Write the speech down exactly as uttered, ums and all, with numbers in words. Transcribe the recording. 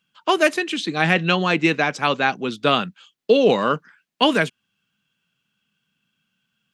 Oh, that's interesting. I had no idea that's how that was done. Or, oh, that's